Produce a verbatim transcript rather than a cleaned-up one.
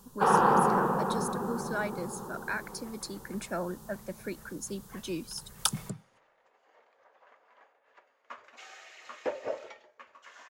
Whistlers have adjustable sliders for activity control of the frequency produced.